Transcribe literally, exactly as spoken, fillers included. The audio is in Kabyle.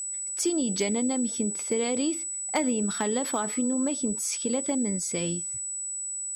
D tin yeǧǧan anamek n tetrarit ad yemxalaf ɣef inumak n tsekla tamensayt.